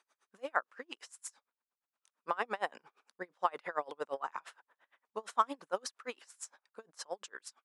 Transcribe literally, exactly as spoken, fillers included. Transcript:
"They are priests." "My men," replied Harold with a laugh, "will find those priests good soldiers."